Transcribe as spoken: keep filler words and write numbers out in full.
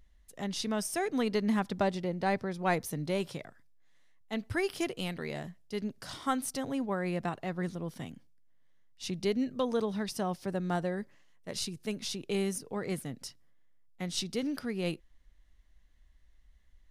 And she most certainly didn't have to budget in diapers, wipes, and daycare. And pre-kid Andrea didn't constantly worry about every little thing. She didn't belittle herself for the mother that she thinks she is or isn't. And she didn't create